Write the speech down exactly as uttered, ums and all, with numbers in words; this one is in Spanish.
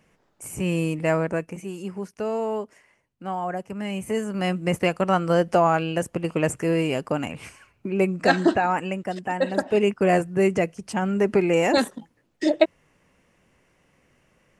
Sí, la verdad que sí. Y justo, no, ahora que me dices, me, me estoy acordando de todas las películas que veía con él. Le encantaban, le encantaban las películas de Jackie Chan de peleas.